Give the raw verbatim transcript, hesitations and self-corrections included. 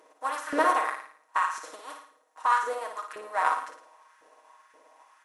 "What is the matter?" asked he, pausing and looking round.